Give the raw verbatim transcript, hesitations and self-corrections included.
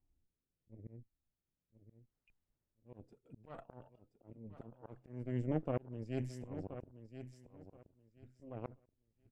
Hı hı. Hı hı. Evet. Ya, evet. Hani Akdeniz'de yüzmek de ayrı meziyet ister zaten. Meziyet ister zaten. Meziyet ister.